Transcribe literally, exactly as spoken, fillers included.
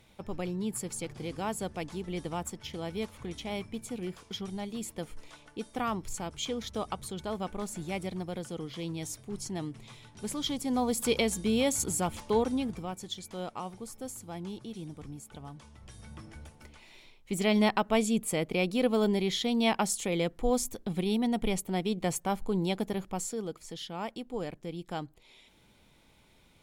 По больнице в секторе Газа погибли двадцать человек, включая пятерых журналистов. И Трамп сообщил, что обсуждал вопрос ядерного разоружения с Путиным. Вы слушаете новости эс би эс за вторник, двадцать шестое августа. С вами Ирина Бурмистрова. Федеральная оппозиция отреагировала на решение Australia Post временно приостановить доставку некоторых посылок в США и Пуэрто-Рико.